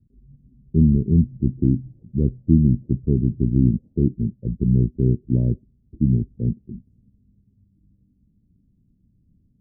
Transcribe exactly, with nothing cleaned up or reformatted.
In the Institute, Rushdoony supported the reinstatement of the Mosaic Law's penal sanctions.